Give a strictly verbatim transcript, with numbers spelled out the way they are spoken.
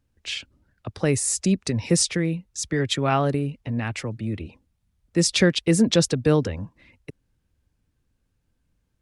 a place steeped in history, spirituality, and natural beauty. This church isn't just a building.